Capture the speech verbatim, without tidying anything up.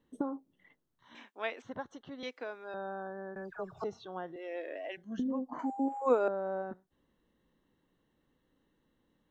Ouais, c'est particulier comme, euh, comme pression. Elle, est- elle bouge beaucoup. euh,